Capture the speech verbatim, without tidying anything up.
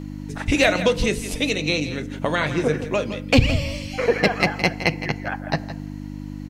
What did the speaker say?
He got to book his singing engagements around his employment.